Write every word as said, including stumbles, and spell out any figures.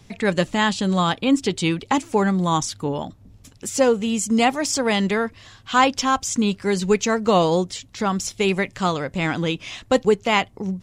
Director of the Fashion Law Institute at Fordham Law School. So these Never Surrender high-top sneakers, which are gold, Trump's favorite color apparently, but with that